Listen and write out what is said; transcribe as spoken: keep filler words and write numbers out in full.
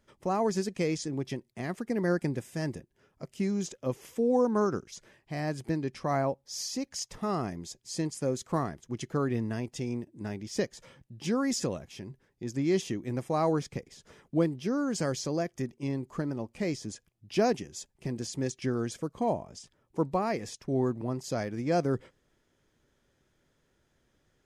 Flowers is a case in which an African-American defendant accused of four murders has been to trial six times since those crimes, which occurred in nineteen ninety-six. Jury selection is the issue in the Flowers case. When jurors are selected in criminal cases, judges can dismiss jurors for cause, for bias toward one side or the other.